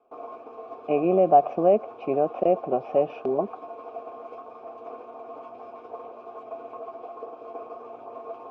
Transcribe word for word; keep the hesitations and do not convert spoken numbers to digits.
Egile batzuek txirotze prozesuok